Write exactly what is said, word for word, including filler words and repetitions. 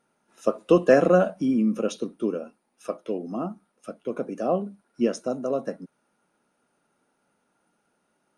Factor terra i infraestructura, factor humà, factor capital i estat de la tècnica.